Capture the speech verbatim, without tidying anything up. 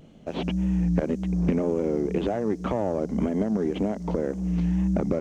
And it, you know, uh, as I recall, my memory is not clear, uh, but